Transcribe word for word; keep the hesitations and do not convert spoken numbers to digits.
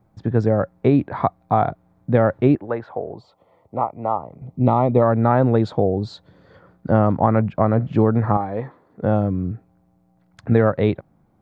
It's because there are eight uh, there are eight lace holes, not nine. Nine. There are nine lace holes um, on a on a Jordan high. Um, there are eight